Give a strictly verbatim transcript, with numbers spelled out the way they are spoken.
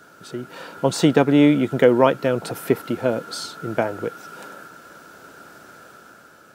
See, on C W you can go right down to fifty hertz in bandwidth.